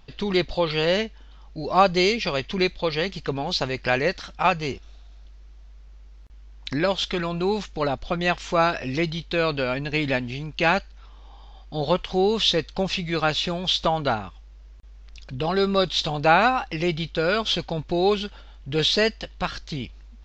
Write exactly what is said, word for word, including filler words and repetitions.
tous les projets, ou A D, j'aurai tous les projets qui commencent avec la lettre A D. Lorsque l'on ouvre pour la première fois l'éditeur de Unreal Engine quatre, on retrouve cette configuration standard. Dans le mode standard, l'éditeur se compose de sept parties.